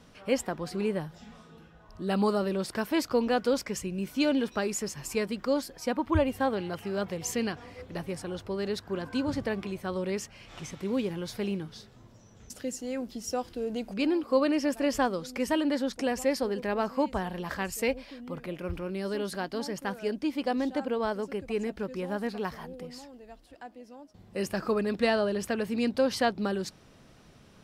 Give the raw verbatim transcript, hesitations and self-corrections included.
esta posibilidad. La moda de los cafés con gatos, que se inició en los países asiáticos, se ha popularizado en la ciudad del Sena, gracias a los poderes curativos y tranquilizadores que se atribuyen a los felinos. Vienen jóvenes estresados que salen de sus clases o del trabajo para relajarse, porque el ronroneo de los gatos está científicamente probado que tiene propiedades relajantes. Esta joven empleada del establecimiento, Shad Malus,